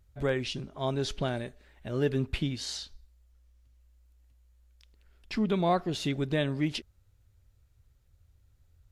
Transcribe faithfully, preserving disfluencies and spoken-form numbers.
vibration on this planet and live in peace. True democracy would then reach